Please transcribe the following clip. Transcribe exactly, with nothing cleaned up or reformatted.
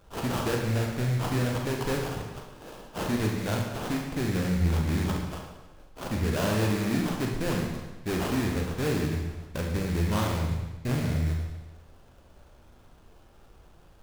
Sizler inançlarını siyasette Sirettan Sisteran Hindu Siderare Yusufem Vesir Vesir Atendeman